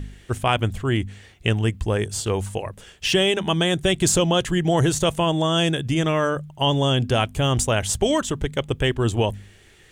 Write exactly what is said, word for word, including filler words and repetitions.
They're five and three in league play so far. Shane, my man, thank you so much. Read more of his stuff online at d n r online dot com slash sports or pick up the paper as well.